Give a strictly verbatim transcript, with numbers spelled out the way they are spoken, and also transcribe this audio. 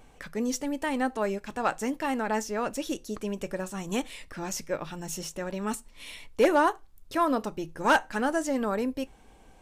確認してみたいなという方は前回のラジオをぜひ聞いてみてくださいね。詳しくお話ししております。では、今日のトピックはカナダ人のオリンピック